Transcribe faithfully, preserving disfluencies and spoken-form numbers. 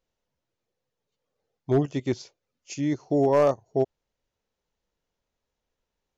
мультики с чихуахуа